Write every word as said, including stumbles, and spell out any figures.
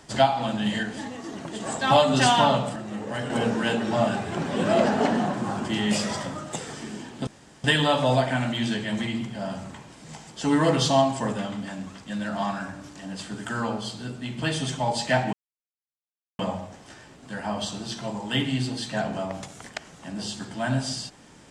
Scotland in here. Pond to spud from the bright red, red mud, you know, the P A system. They love all that kind of music, and we, uh, so we wrote a song for them in, in their honor, and it's for the girls. The, the place was called Scatwell, their house, so this is called the Ladies of Scatwell, and this is for Glennis